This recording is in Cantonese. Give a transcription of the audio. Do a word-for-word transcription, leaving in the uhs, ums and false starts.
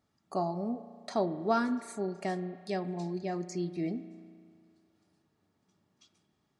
講銅灣附近有無幼稚園